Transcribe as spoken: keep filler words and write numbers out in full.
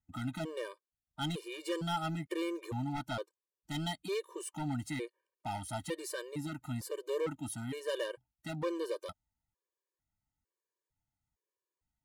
कणकण्या आनी ही जेन्ना आमी ट्रेन घेवन वतात तेन्ना एक हुस्को म्हणजे पावसाच्या दिसांनी जर खंयसर दरड कोसळ्ळी जाल्यार तें बंद जाता.